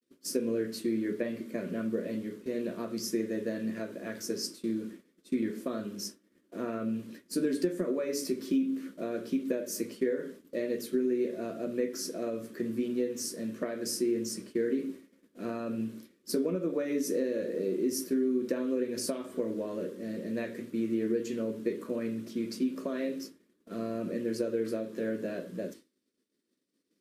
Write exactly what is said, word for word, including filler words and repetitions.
similar to your bank account number and your PIN. Obviously, they then have access to to your funds. Um, so there's different ways to keep uh, keep that secure, and it's really a, a mix of convenience and privacy and security. Um, so one of the ways uh, is through downloading a software wallet, and, and that could be the original Bitcoin Q T client, um, and there's others out there that that